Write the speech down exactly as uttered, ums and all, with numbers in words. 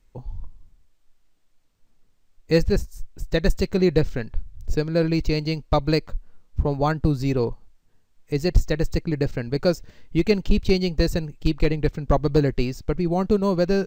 is this statistically different? Similarly, changing public from one to zero, is it statistically different? Because you can keep changing this and keep getting different probabilities, but we want to know whether